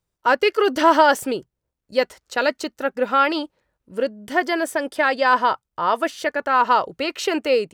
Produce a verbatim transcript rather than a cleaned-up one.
अतिक्रुद्धः अस्मि यत् चलच्चित्रगृहाणि वृद्धजनसङ्ख्यायाः आवश्यकताः उपेक्ष्यन्ते इति।